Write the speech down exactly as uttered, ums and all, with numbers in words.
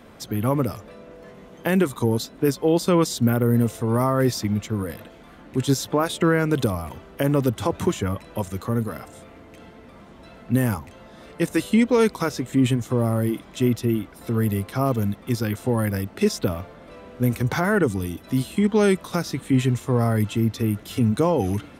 speedometer. And of course, there's also a smattering of Ferrari signature red, which is splashed around the dial and on the top pusher of the chronograph. Now, if the Hublot Classic Fusion Ferrari G T three D Carbon is a four eighty-eight Pista, then comparatively, the Hublot Classic Fusion Ferrari G T King Gold